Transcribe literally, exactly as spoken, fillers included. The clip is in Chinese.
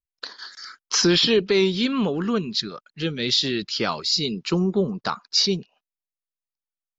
此事被阴谋论者认为是挑衅中共党庆。